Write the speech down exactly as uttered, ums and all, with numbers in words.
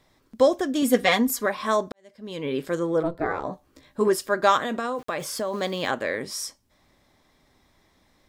Both of these events were held by the community for the little girl, who was forgotten about by so many others.